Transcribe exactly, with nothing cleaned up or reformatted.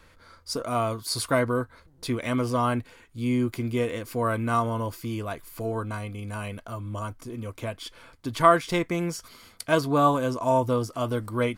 uh, subscriber to Amazon, you can get it for a nominal fee like four ninety-nine a month, and you'll catch the charge tapings as well as all those other great